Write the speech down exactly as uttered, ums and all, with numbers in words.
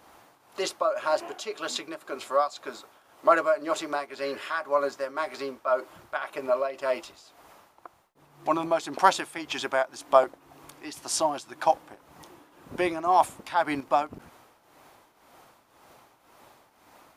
this boat has particular significance for us because Motorboat and Yachting Magazine had one as their magazine boat back in the late eighties. One of the most impressive features about this boat is the size of the cockpit. Being an aft cabin boat,